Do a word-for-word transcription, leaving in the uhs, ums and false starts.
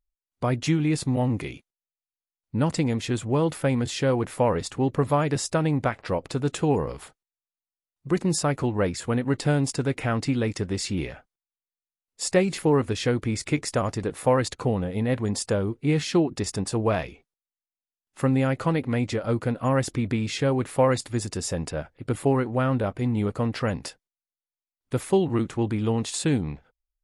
By Julius Mwangi. Nottinghamshire's world-famous Sherwood Forest will provide a stunning backdrop to the Tour of Britain cycle race when it returns to the county later this year. Stage four of the showpiece kick-started at Forest Corner in Edwinstowe, a short distance away from the iconic Major Oaken R S P B Sherwood Forest Visitor Centre, before it wound up in Newark-on-Trent. The full route will be launched soon,